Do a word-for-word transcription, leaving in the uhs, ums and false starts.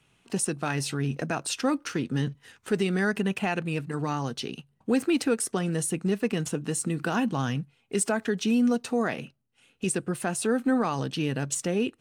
This advisory about stroke treatment for the American Academy of Neurology. With me to explain the significance of this new guideline is Doctor Gene Latore. He's a professor of neurology at Upstate